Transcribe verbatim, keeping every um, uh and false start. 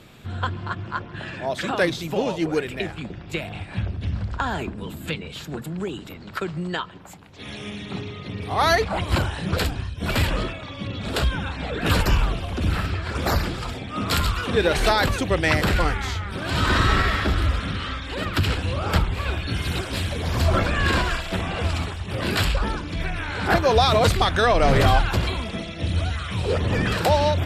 Oh, she thinks she bougie with it now. If you dare. I will finish what Raiden could not. All right. She did a side Superman punch. I ain't gonna lie though, it's my girl though, y'all. Oh.